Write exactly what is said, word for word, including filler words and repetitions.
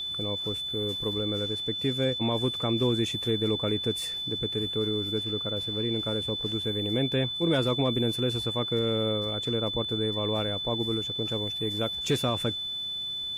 când au fost problemele respective. Am avut cam douăzeci și trei de localități de pe teritoriul județului Caraș-Severin în care s-au produs evenimente. Urmează acum, bineînțeles, să se facă acele rapoarte de evaluare a pagubelor și atunci vom ști exact ce s-a afectat